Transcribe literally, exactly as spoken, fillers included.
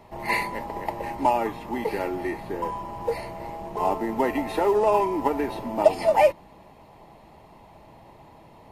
My sweet Alyssa, I've been waiting so long for this moment.